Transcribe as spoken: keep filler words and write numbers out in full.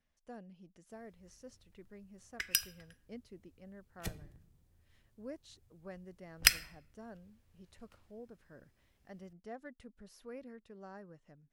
Done, he desired his sister to bring his supper to him into the inner parlour. Which, when the damsel had done, he took hold of her, and endeavoured to persuade her to lie with him.